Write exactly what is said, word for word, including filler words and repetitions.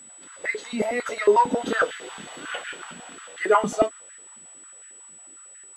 Make sure you head to your local gym. Get on some